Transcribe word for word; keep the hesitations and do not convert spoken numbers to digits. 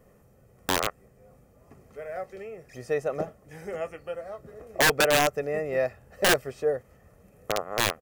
Better out than in. Did you say something, man? I said better out than in. Oh, better out than in? Yeah, for sure.